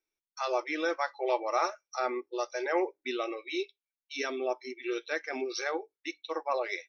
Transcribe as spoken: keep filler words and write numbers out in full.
A la vila va col·laborar amb l'Ateneu Vilanoví i amb la Biblioteca Museu Víctor Balaguer.